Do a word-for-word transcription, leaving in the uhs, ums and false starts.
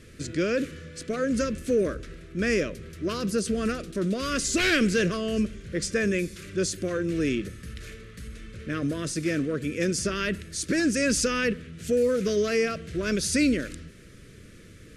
is good. Spartans up four. Mayo lobs this one up for Moss. Slams it home, extending the Spartan lead. Now Moss again working inside. Spins inside for the layup. Lima Senior